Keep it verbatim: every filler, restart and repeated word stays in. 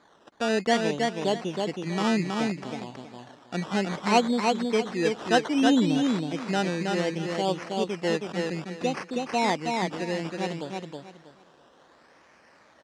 Agnes, Agnes, mind, mind, and Agnes, Agnes, such a meaning, it's none of themselves seated there, just, just, just, incredible.